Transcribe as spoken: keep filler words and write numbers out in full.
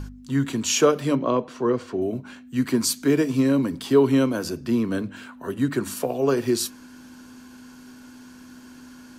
You can shut him up for a fool. You can spit at him and kill him as a demon, or you can fall at his